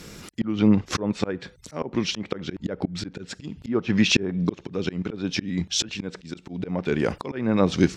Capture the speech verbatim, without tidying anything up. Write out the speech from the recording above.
Illusion Frontside, a oprócz nich także Jakub Zytecki i oczywiście gospodarze imprezy, czyli szczecinecki zespół Demateria. Kolejne nazwy w